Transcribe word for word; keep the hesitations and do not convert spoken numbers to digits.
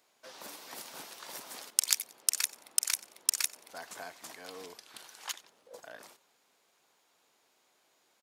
Backpack and go. Alright.